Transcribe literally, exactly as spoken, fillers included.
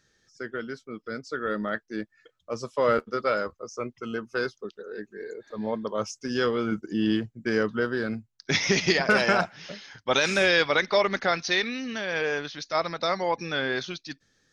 så kan jeg lige smide på Instagram-agtigt, og så får jeg det der, og sendt det lige på Facebook, jeg virkelig, så Morten, der bare stiger ud i det oblivion. ja, ja, ja. Hvordan, øh, hvordan går det med karantænen, øh, hvis vi starter med dig, Morten? Jeg synes, dit